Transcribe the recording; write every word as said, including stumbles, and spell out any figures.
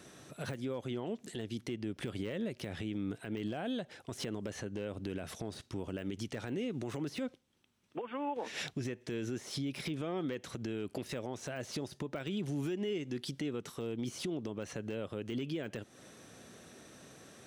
Radio Orient, l'invité de Pluriel, Karim Amellal, ancien ambassadeur de la France pour la Méditerranée. Bonjour monsieur. Bonjour. Vous êtes aussi écrivain, maître de conférences à Sciences Po Paris. Vous venez de quitter votre mission d'ambassadeur délégué inter...